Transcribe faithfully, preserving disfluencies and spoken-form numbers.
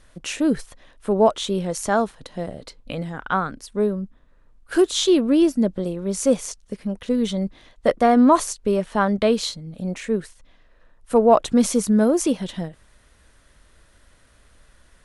The truth, for what she herself had heard in her aunt's room. Could she reasonably resist the conclusion that there must be a foundation in truth for what Missus Mosey had heard?